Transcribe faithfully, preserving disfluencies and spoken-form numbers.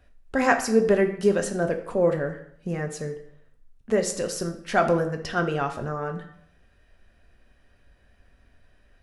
"Perhaps you had better give us another quarter," he answered. "There's still some trouble in the tummy off and on."